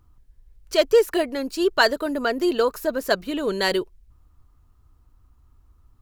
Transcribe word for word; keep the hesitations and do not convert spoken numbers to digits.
ఛత్తీస్గఢ్ నుంచి పదకొండు మంది లోక్సభ సభ్యులు ఉన్నారు.